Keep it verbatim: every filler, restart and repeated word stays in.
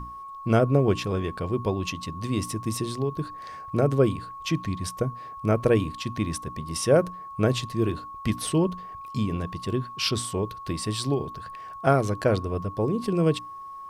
На одного человека вы получите двести тысяч злотых, на двоих четыреста, на троих четыреста пятьдесят, на четверых пятьсот и на пятерых шестьсот тысяч злотых. А за каждого дополнительного